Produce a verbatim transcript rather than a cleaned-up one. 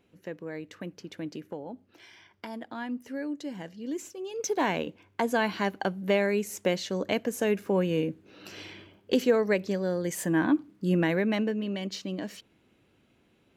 February twenty twenty-four, and I'm thrilled to have you listening in today as I have a very special episode for you. If you're a regular listener, you may remember me mentioning a few